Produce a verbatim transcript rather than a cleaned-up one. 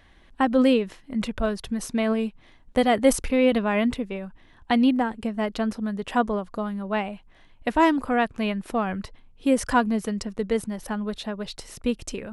I believe, interposed Miss Maylie, that at this period of our interview I need not give that gentleman the trouble of going away. If I am correctly informed, he is cognizant of the business on which I wish to speak to you.